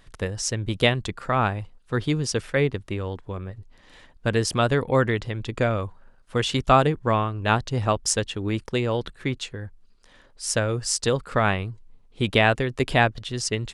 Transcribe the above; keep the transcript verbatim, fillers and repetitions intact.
this and began to cry, for he was afraid of the old woman. But his mother ordered him to go, for she thought it wrong not to help such a weakly old creature. So, still crying, he gathered the cabbages into